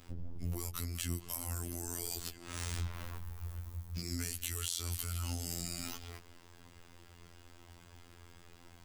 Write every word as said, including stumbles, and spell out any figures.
Welcome to our world. Make yourself at home.